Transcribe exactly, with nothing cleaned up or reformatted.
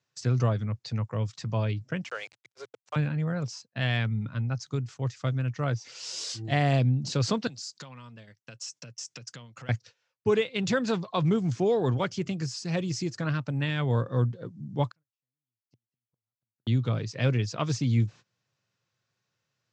still driving up to Knockgrove to buy printer ink because I couldn't find it anywhere else. Um, and that's a good forty-five minute drive. Mm. Um, so something's going on there. That's that's that's going correct. But in terms of, of moving forward, what do you think is? How do you see it's going to happen now, or or what? You guys out of this? Obviously, you've